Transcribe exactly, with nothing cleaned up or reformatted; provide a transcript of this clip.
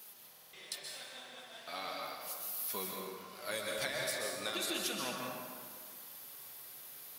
Uh, for in the past or now? Just in general.